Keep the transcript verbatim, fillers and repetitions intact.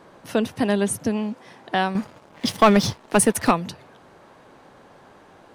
fünf Panelistinnen. Ähm, ich freue mich, was jetzt kommt.